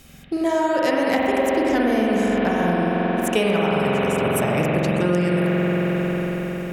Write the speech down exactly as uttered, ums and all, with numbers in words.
No, I mean, I think it's becoming, um, it's gaining a lot of interest, let's say, particularly in